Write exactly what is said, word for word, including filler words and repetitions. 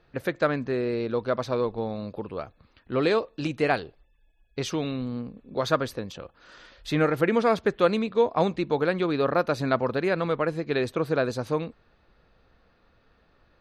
perfectamente lo que ha pasado con Courtois. Lo leo literal. Es un WhatsApp extenso. Si nos referimos al aspecto anímico, a un tipo que le han llovido ratas en la portería, no me parece que le destroce la desazón